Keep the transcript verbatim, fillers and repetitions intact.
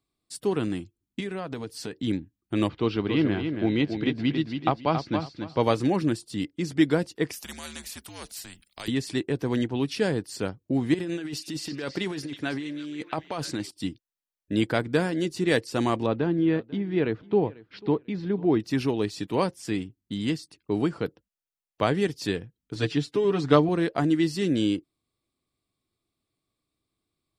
стороны и радоваться им, но в то же время уметь предвидеть опасность, по возможности избегать экстремальных ситуаций, а если этого не получается, уверенно вести себя при возникновении опасностей. Никогда не терять самообладание и веры в то, что из любой тяжелой ситуации есть выход. Поверьте, зачастую разговоры о невезении